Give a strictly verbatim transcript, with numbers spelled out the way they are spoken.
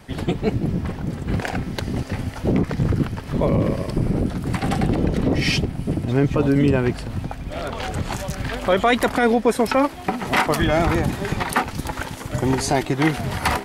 Oh là là. Chut. Il n'y a même pas de mille avec ça. Il paraît que t'as pris un gros poisson-chat? Pas vu là, oui. mille cinq et deux.